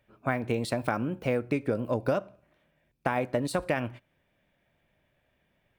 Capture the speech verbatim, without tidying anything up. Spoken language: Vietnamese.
hoàn thiện sản phẩm theo tiêu chuẩn ô cốp. Tại tỉnh Sóc Trăng,